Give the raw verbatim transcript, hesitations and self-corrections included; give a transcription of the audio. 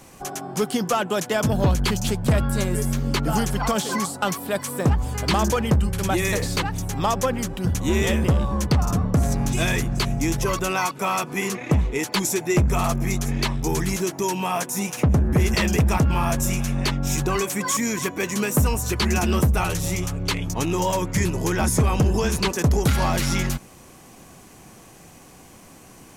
Breaking bad or them hot, trick curtains. The Louis Vuitton shoes I'm flexing. And my body do in my yeah. section. My body do. Yeah. Hey, you jump dans la cabine et tout se décapite. Bolide automatique, B M et quatre-matique. J'suis dans le futur, j'ai perdu mes sens, j'ai plus la nostalgie. On n'aura aucune relation amoureuse, non t'es trop fragile.